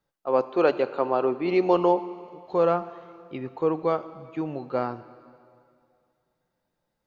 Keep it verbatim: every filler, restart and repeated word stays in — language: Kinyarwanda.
abaturage akamaro birimo no gukora ibikorwa by'umuganda.